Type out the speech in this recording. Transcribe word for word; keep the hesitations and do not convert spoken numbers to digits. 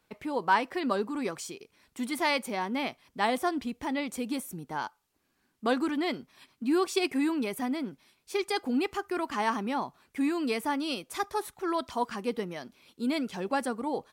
대표 마이클 멀그루 역시 주지사의 제안에 날선 비판을 제기했습니다. 멀그루는 뉴욕시의 교육 예산은 실제 공립학교로 가야 하며 교육 예산이 차터스쿨로 더 가게 되면 이는 결과적으로